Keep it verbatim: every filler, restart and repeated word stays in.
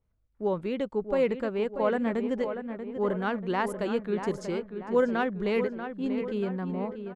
உன் வீடு குப்பை எடுக்கவே கொலை நடுங்குது. ஒரு நாள் கிளாஸ் கைய கிழிச்சிருச்சு, ஒரு நாள் பிளேடு, இன்னைக்கு என்னமோ.